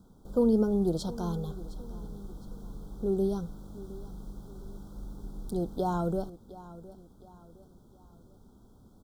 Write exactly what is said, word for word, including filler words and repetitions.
พรุ่งนี้มันอยู่ราชการนะรู้หรือยังหยุดยาวด้วย